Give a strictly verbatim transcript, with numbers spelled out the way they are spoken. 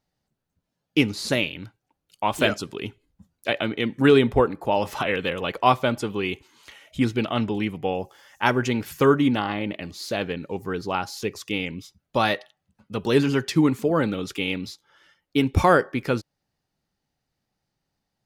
insane offensively. Yeah. I, I mean, really important qualifier there. Like offensively, he's been unbelievable, averaging thirty-nine and seven over his last six games. But the Blazers are two and four in those games, in part because